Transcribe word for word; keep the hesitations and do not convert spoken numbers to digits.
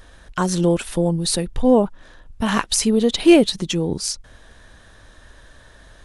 As Lord Fawn was so poor, perhaps he would adhere to the jewels.